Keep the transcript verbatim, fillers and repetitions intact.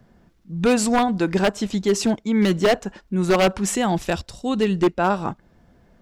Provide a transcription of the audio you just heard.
besoin de gratification immédiate nous aura poussé à en faire trop dès le départ.